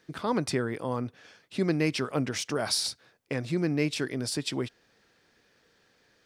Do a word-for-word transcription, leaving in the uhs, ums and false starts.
commentary on human nature under stress and human nature in a situation.